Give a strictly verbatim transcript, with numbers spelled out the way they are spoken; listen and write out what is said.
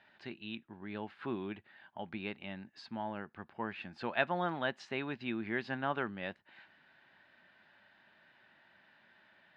to eat real food, albeit in smaller proportions. So Evelyn, let's stay with you. Here's another myth.